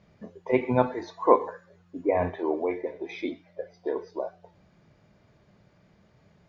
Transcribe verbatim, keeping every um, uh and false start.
and taking up his crook began to awaken the sheep that still slept.